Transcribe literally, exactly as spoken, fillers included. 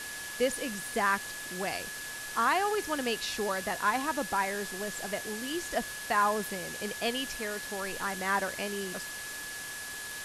this exact way. I always want to make sure that I have a buyer's list of at least a thousand in any territory I'm at or any